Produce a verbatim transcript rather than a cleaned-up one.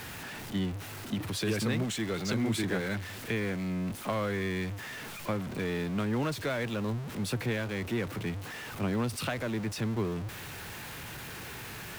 i, i processen. Ja, som ikke? musiker. Som, som musiker, musiker, ja. Øhm, og øh, og øh, når Jonas gør et eller andet, så kan jeg reagere på det. Og når Jonas trækker lidt i tempoet,